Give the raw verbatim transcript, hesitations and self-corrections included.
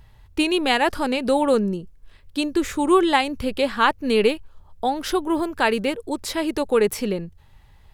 তিনি ম্যারাথনে দৌড়ননি, কিন্তু শুরুর লাইন থেকে হাত নেড়ে অংশগ্রহণকারীদের উৎসাহিত করেছিলেন।